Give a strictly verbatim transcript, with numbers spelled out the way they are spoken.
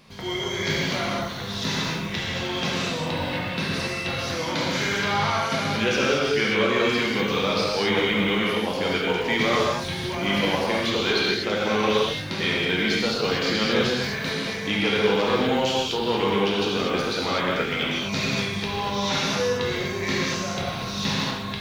Ya sabes que en Radio Ocio encontrarás hoy domingo información deportiva, información sobre espectáculos, entrevistas, conexiones y que recordaremos todo lo que hemos hecho durante esta semana que terminamos.